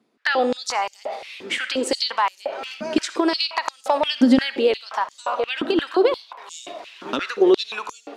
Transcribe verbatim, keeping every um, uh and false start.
অন্য জায়গায় শুটিং সেটের বাইরে। কিছুক্ষণ আগে একটা কনফার্ম হলো দুজনের বিয়ের কথা, এবারও কি লুকোবে? আমি তো কোনোদিনই লুকোই।